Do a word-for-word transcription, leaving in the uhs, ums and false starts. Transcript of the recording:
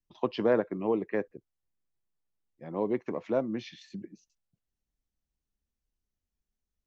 ما تاخدش بالك ان هو اللي كاتب، يعني هو بيكتب افلام مش